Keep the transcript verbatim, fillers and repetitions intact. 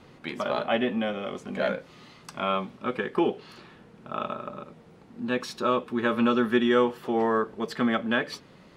Beat Spot. I didn't know that that was the name. Got it. Um, okay, cool. Uh, next up, we have another video for what's coming up next.